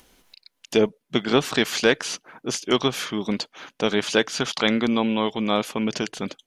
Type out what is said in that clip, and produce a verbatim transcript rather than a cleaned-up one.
Der Begriff Reflex ist irreführend, da Reflexe streng genommen neuronal vermittelt sind.